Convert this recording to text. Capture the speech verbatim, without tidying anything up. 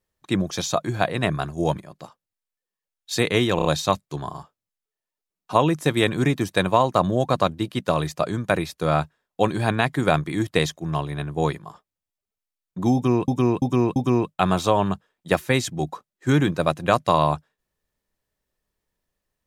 tutkimuksessa yhä enemmän huomiota. Se ei ole sattumaa. Hallitsevien yritysten valta muokata digitaalista ympäristöä on yhä näkyvämpi yhteiskunnallinen voima. Google, Google, Google, Google, Amazon ja Facebook hyödyntävät dataa